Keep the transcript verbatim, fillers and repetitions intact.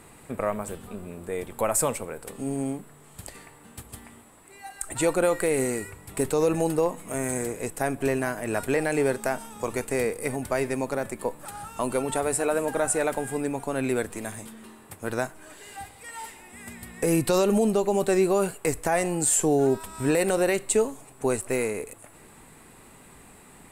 en programas de, del corazón sobre todo. Mm. Yo creo que, que todo el mundo eh, está en, plena, en la plena libertad, porque este es un país democrático, aunque muchas veces la democracia la confundimos con el libertinaje, ¿verdad? Y todo el mundo, como te digo, está en su pleno derecho, pues de,